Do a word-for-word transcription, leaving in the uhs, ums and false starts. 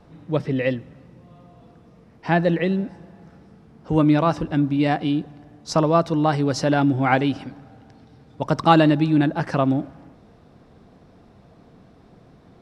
وفي العلم. هذا العلم هو ميراث الأنبياء صلوات الله وسلامه عليهم، وقد قال نبينا الأكرم